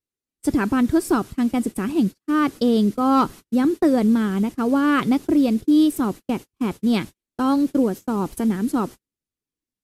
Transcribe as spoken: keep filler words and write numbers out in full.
สถาบันทดสอบทางการศึกษาแห่งชาติเองก็ย้ำเตือนมานะคะว่านักเรียนที่สอบแกทแพทเนี่ยต้องตรวจสอบสนามสอบ